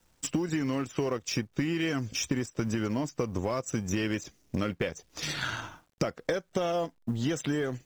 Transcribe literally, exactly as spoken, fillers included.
В студии ноль сорок четыре четыреста девяносто двадцать девять ноль пять. Так, это если